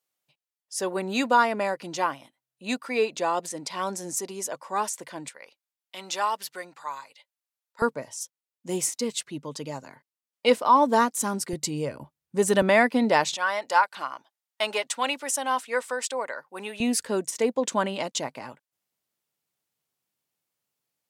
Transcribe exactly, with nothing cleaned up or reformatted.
So when you buy American Giant, you create jobs in towns and cities across the country. And jobs bring pride, purpose. They stitch people together. If all that sounds good to you, visit American Giant dot com and get twenty percent off your first order when you use code staple twenty at checkout.